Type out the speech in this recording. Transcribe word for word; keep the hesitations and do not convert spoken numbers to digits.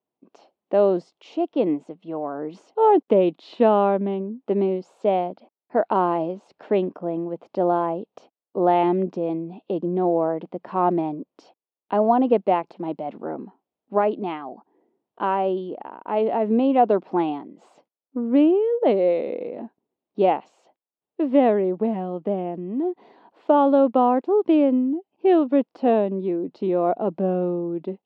"Those chickens of yours, aren't they charming?" the moose said, her eyes crinkling with delight. Lambton ignored the comment. "I want to get back to my bedroom. Right now. I, I, I've made other plans." "Really?" "Yes." "Very well, then. Follow Bartleby in. He'll return you to your abode."